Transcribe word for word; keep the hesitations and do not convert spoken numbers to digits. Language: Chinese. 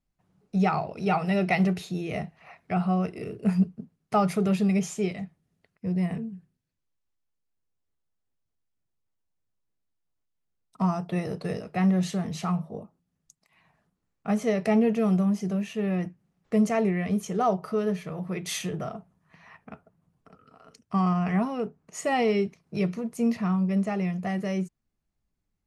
咬咬那个甘蔗皮，然后呃到处都是那个蟹，有点啊，对的对的，甘蔗是很上火，而且甘蔗这种东西都是跟家里人一起唠嗑的时候会吃的，嗯，然后现在也不经常跟家里人待在一起。